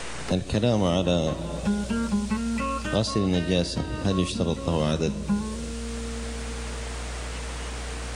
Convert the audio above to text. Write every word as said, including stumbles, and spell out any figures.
الكلام على غسل النجاسة هل يشترط له عدد؟